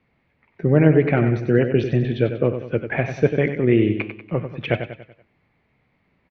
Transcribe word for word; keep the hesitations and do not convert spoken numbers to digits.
The winner becomes the representative of the Pacific League of the Japan.